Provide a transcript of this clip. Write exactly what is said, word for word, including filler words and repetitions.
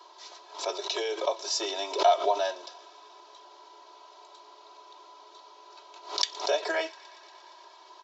for the curve of the ceiling at one end. Decorate